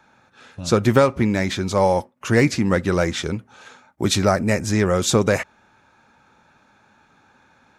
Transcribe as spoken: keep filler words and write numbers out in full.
Hmm. So developing nations are creating regulation, which is like net zero. So they